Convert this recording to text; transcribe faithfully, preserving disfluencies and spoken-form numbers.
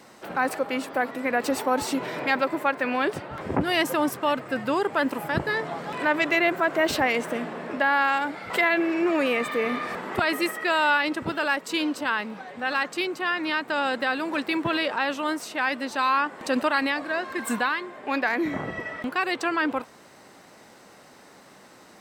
Alți copii și practică de acest sport și mi-a plăcut foarte mult. Nu este un sport dur pentru fete? La vedere poate așa este, dar chiar nu este. Tu ai zis că ai început de la cinci ani. De la cinci ani, iată, de-a lungul timpului ai ajuns și ai deja centura neagră. Câți ani? Un an. În care e cel mai important?